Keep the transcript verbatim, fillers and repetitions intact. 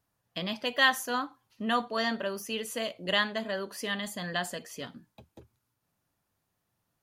En este caso, no pueden producirse grandes reducciones en la sección.